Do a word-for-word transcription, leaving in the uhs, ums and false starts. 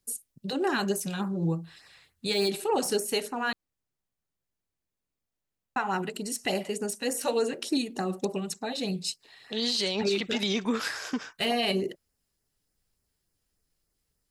do nada, assim, na rua. E aí ele falou: se você falar a palavra que desperta isso nas pessoas aqui e tal, ficou falando isso com a gente. Aí Gente, ele que falou, perigo. é,